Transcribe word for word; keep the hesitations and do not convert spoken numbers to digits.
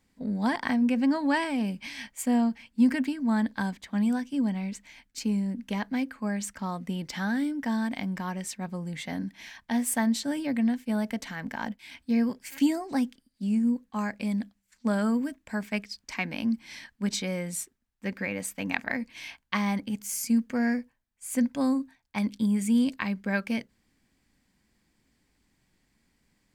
What I'm giving away. So, you could be one of twenty lucky winners to get my course called The Time God and Goddess Revolution. Essentially, you're going to feel like a time god. You feel like you are in flow with perfect timing, which is the greatest thing ever. And it's super simple and easy. I broke it